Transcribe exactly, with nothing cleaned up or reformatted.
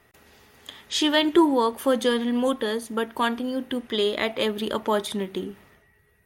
She went to work for General Motors but continued to play at every opportunity.